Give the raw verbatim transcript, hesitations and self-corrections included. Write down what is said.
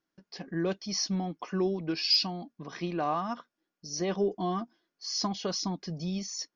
lotissement Clos de Champ Vrillard, zéro un, cent soixante-dix